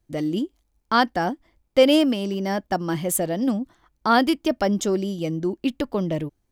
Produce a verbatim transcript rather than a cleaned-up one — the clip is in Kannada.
ದಲ್ಲಿ ಆತ ತೆರೆ ಮೇಲಿನ ತಮ್ಮ ಹೆಸರನ್ನು ಆದಿತ್ಯ ಪಂಚೋಲಿ ಎಂದು ಇಟ್ಟುಕೊಂಡರು.